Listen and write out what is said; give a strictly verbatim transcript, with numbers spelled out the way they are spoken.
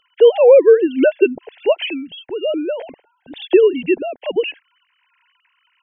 However, his method fluctuates without a note, and still he did not publish.